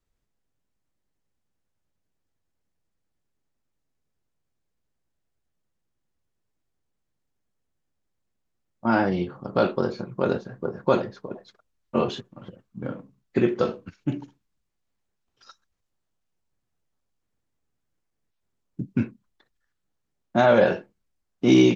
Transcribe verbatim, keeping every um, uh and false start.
Ay, joder, ¿cuál puede ser? ¿Cuál es? ¿Cuál es? ¿Cuál es? ¿Cuál es? No lo sé, no sé. No. Krypton. A ver. ¿Y